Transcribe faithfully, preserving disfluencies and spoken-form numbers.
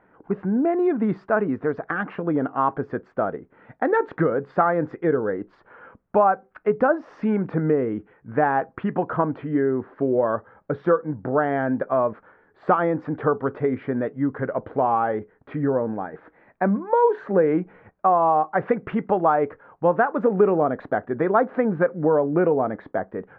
With many of these studies, there's actually an opposite study. And that's good. Science iterates. But it does seem to me that people come to you for a certain brand of science interpretation that you could apply to your own life. And mostly, uh, I think people like, well, that was a little unexpected. They like things that were a little unexpected.